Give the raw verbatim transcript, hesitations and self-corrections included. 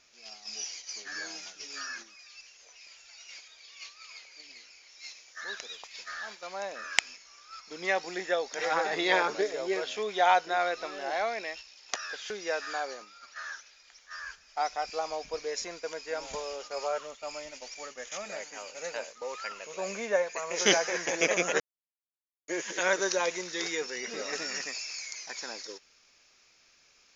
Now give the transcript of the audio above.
Yağmur çok yağmadı. બહુ સરસ છે. આમ તમે દુનિયા ભૂલી જાઓ ખરેખર. કશું યાદ ના આવે તમને. આવ્યા હોય ને કશું યાદ ના આવે એમ. આ ખાટલામાં ઉપર બેસીને તમે જે આમ સવારનો સમય ને બપોરે બેઠા હોય ને ખરેખર બહુ ઠંડક. તો ઊંઘી જાય પણ તો જાગીને જોઈએ. હવે તો જાગીને જોઈએ ભાઈ. અચાનક કહું